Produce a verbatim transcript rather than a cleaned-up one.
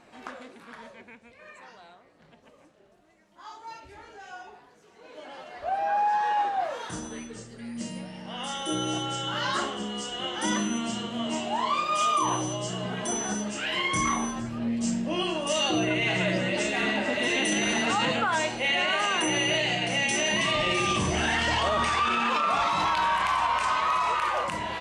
Hello. All right, you're low.